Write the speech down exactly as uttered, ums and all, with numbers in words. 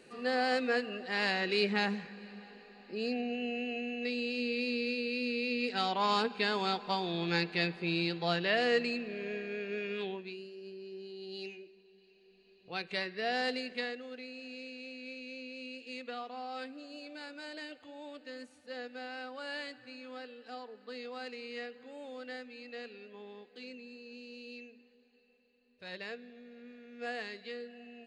من آلهة إني أراك وقومك في ضلال مبين وكذلك نري إبراهيم ملكوت السماوات والأرض وليكون من الموقنين فلما جن